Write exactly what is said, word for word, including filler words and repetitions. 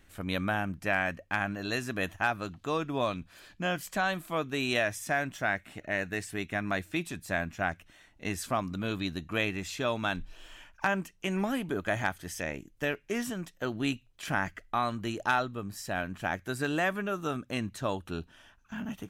from your mum, dad and Elizabeth. Have a good one. Now it's time for the uh, soundtrack uh, this week, and my featured soundtrack is from the movie The Greatest Showman. And in my book, I have to say, there isn't a weak track on the album soundtrack. There's eleven of them in total, and I think